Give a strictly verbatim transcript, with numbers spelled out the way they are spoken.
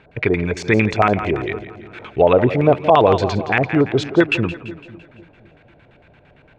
in the same time period, while everything that follows is an accurate description of